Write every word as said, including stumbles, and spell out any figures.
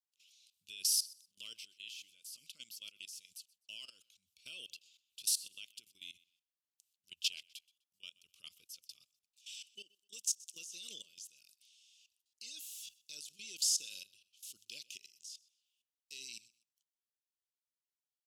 this larger issue that sometimes Latter-day Saints are compelled to selectively reject what the prophets have taught. Well, let's let's analyze that. If, as we have said for decades, a